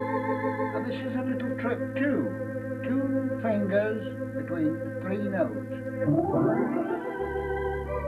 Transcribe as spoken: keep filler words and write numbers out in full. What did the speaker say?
And this is a little trick too. Two fingers between three notes.